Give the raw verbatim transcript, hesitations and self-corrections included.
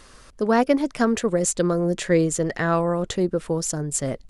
The wagon had come to rest among the trees an hour or two before sunset,